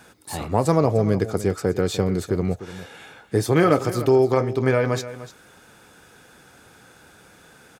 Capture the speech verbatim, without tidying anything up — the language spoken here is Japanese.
さまざまな方面で活躍されていらっしゃるんですけども、えそのような活動が認められました。